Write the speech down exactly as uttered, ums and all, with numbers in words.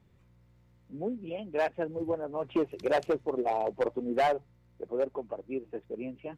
Muy bien, gracias, muy buenas noches. Gracias por la oportunidad de poder compartir esta experiencia.